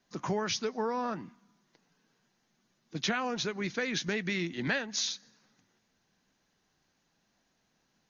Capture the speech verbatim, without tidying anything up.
the course that we're on. The challenge that we face may be immense,